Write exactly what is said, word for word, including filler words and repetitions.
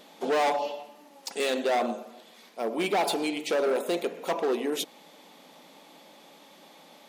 Well, and um, uh, we got to meet each other, I think, a couple of years ago.